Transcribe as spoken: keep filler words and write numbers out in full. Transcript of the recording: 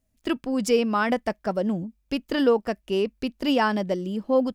ಪಿತೃಪೂಜೆ ಮಾಡತಕ್ಕವನು ಪಿತೃಲೋಕಕ್ಕೆ ಪಿತೃಯಾನದಲ್ಲಿ ಹೋಗುತ್ತಾನೆ.